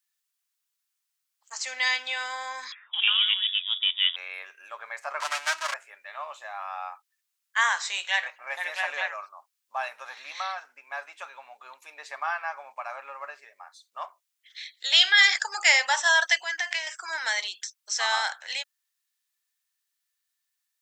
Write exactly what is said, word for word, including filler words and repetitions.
Hace un año... Eh, lo que me estás recomendando es reciente, ¿no? O sea... Ah, sí, claro. Recién claro, claro, salió claro. del horno. Vale, entonces Lima, me has dicho que como que un fin de semana, como para ver los bares y demás, ¿no? Lima es como que vas a darte cuenta que es como Madrid. O sea, Lima...